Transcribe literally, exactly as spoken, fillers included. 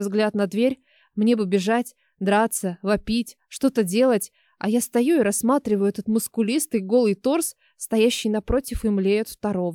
взгляд на дверь. Мне бы бежать, драться, вопить, что-то делать, а я стою и рассматриваю этот мускулистый голый торс, стоящий напротив и млеет второго.